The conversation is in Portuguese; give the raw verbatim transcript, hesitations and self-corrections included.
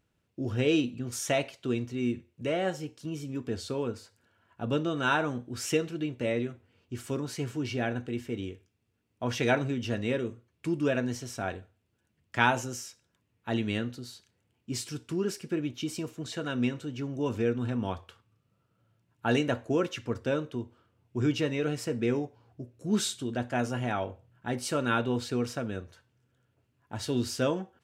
O rei e um séquito entre dez e quinze mil pessoas abandonaram o centro do império e foram se refugiar na periferia. Ao chegar no Rio de Janeiro, tudo era necessário: casas, alimentos, estruturas que permitissem o funcionamento de um governo remoto. Além da corte, portanto, o Rio de Janeiro recebeu o custo da Casa Real, adicionado ao seu orçamento. A solução